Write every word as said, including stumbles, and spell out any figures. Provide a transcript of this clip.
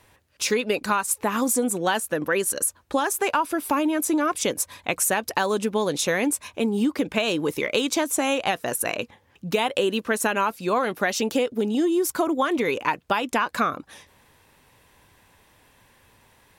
Treatment costs thousands less than braces. Plus, they offer financing options, accept eligible insurance, and you can pay with your H S A F S A. Get eighty percent off your impression kit when you use code WONDERY at Byte dot com.